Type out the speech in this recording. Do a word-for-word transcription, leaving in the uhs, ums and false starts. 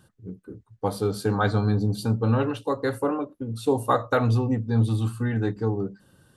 que, que possa ser mais ou menos interessante para nós, mas de qualquer forma, que só o facto de estarmos ali podemos usufruir daquele,